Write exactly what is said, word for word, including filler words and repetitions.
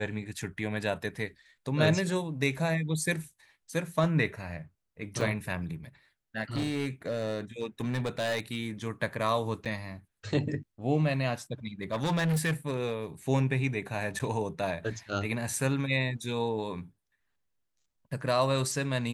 गर्मी की छुट्टियों में जाते थे। तो मैंने अच्छा। जो देखा है वो सिर्फ सिर्फ फन देखा है एक हाँ जॉइंट फैमिली में, ना कि हाँ। एक अ, जो तुमने बताया कि जो टकराव होते हैं वो मैंने आज तक नहीं देखा। वो मैंने सिर्फ फोन पे ही देखा है जो होता है। अच्छा। लेकिन असल में जो टकराव है उससे मैं नहीं